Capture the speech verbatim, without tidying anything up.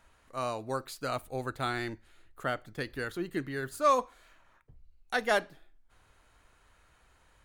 uh, work stuff, overtime crap to take care of. So he couldn't be here. So I got